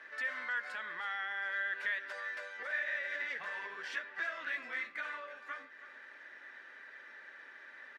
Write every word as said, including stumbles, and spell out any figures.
Timber to market. Way ho, shipbuilding we go from